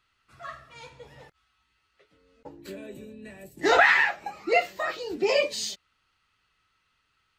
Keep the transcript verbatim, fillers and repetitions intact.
You fucking bitch!